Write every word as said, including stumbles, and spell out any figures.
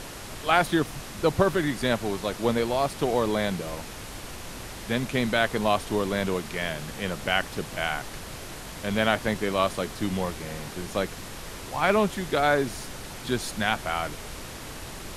last year, the perfect example was like when they lost to Orlando, then came back and lost to Orlando again in a back-to-back. And then I think they lost like two more games. It's like, why don't you guys just snap out of it?